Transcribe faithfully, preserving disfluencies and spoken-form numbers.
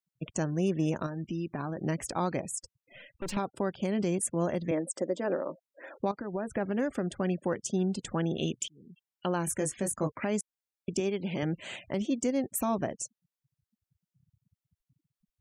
Mike Dunleavy on the ballot next August. The top four candidates will advance to the general. Walker was governor from twenty fourteen to twenty eighteen. Alaska's fiscal crisis predated him, and he didn't solve it.